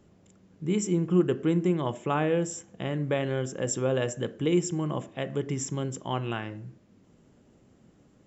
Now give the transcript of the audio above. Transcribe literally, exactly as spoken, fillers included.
These include the printing of flyers and banners as well as the placement of advertisements online